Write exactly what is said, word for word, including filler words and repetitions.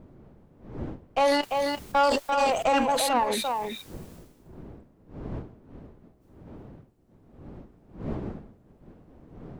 El, el, el, el buzón.